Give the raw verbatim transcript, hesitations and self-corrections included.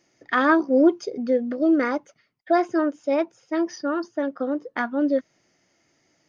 A route de Brumath, soixante-sept, cinq cent cinquante à Vandefeld